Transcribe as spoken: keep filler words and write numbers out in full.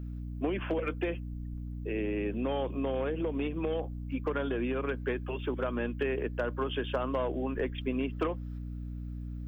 muy fuerte, eh, no, no es lo mismo, y con el debido respeto, seguramente estar procesando a un exministro